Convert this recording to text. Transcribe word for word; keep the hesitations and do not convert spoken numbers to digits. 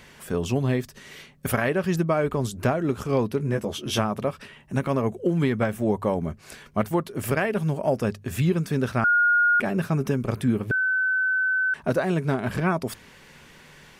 veel zon heeft. Vrijdag is de buienkans duidelijk groter, net als zaterdag. En dan kan er ook onweer bij voorkomen. Maar het wordt vrijdag nog altijd vierentwintig graden. Eindig gaan de temperaturen uiteindelijk naar een graad of